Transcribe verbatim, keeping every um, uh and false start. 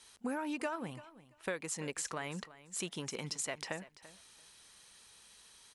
"Where are you going?" Ferguson exclaimed, seeking to intercept her.